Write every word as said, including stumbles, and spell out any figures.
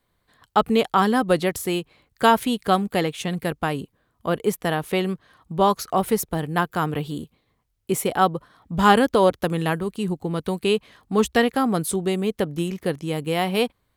اپنے اعلیٰ بجٹ سے کافی کم کلیکشن کر پائی اور اس طرح فلم باکس آفس پر ناکام رہی اسے اب بھارت اور تمل ناڈو کی حکومتوں کے مشترکہ منصوبے میں تبدیل کر دیا گیا ہے۔